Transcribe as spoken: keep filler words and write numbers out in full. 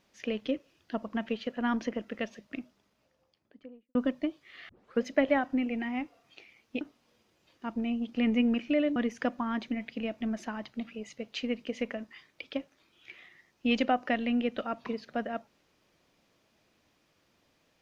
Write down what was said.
लेके तो आप अपना फेशियल आराम से घर पे कर सकते हैं। तो चलिए शुरू करते हैं। सबसे पहले आपने लेना है ये आपने ये क्लेंजिंग मिल्क ले लेना और इसका पाँच मिनट के लिए आपने मसाज अपने फेस पे अच्छी तरीके से करना है, ठीक है। ये जब आप कर लेंगे तो आप फिर उसके बाद आप